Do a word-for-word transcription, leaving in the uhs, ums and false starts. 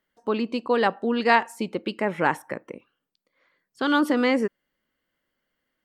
político, la pulga, si te picas, ráscate. Son once meses.